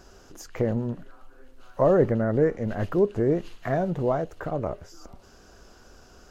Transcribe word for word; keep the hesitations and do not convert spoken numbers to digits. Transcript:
It came originally in agouti and white colors.